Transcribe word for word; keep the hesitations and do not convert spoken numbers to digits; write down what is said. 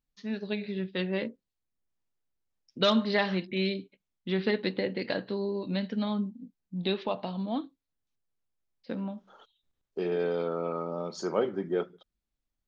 C'est le truc que je faisais. Donc, j'ai arrêté. Je fais peut-être des gâteaux maintenant deux fois par mois seulement. Et euh, c'est vrai que des gâteaux.